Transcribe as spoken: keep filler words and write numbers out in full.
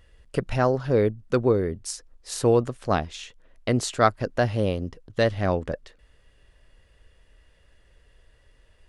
Capel heard the words, saw the flash, and struck at the hand that held it.